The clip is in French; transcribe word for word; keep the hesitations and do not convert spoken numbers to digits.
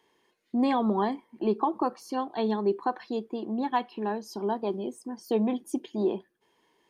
Néanmoins, les concoctions ayant des propriétés miraculeuses sur l'organisme se multipliaient.